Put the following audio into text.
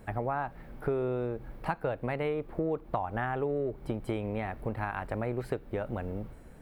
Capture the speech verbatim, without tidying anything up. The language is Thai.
นะครับว่าคือถ้าเกิดไม่ได้พูดต่อหน้าลูกจริงๆเนี่ยคุณทาอาจจะไม่รู้สึกเยอะเหมือน